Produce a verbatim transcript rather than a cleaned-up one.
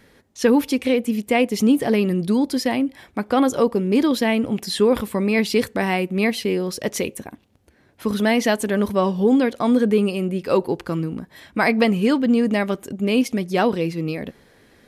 Zo hoeft je creativiteit dus niet alleen een doel te zijn, maar kan het ook een middel zijn om te zorgen voor meer zichtbaarheid, meer sales, et cetera. Volgens mij zaten er nog wel honderd andere dingen in die ik ook op kan noemen. Maar ik ben heel benieuwd naar wat het meest met jou resoneerde.